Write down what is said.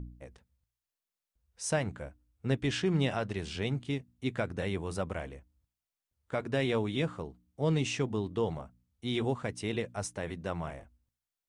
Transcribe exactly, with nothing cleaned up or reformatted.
Эд. Санька, напиши мне адрес Женьки и когда его забрали. Когда я уехал, он еще был дома, и его хотели оставить до мая.